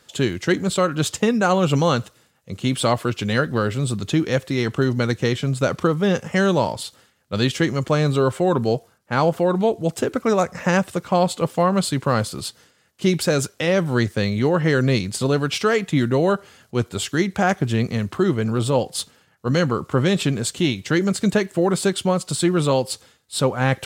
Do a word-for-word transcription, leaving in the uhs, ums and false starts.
too. Treatments start at just ten dollars a month, and Keeps offers generic versions of the two F D A-approved medications that prevent hair loss. Now, these treatment plans are affordable. How affordable? Well, typically like half the cost of pharmacy prices. Keeps has everything your hair needs delivered straight to your door with discreet packaging and proven results. Remember, prevention is key. Treatments can take four to six months to see results, so act